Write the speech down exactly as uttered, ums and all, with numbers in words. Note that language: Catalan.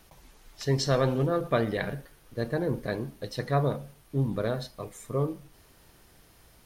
Sense abandonar el pal llarg, de tant en tant aixecava un braç al front.